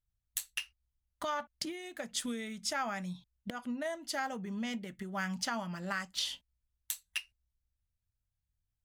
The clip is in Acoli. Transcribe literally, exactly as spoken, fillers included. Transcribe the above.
Kot tye ka cwer i cawani dok nen calo obimede pi wang cawa malac.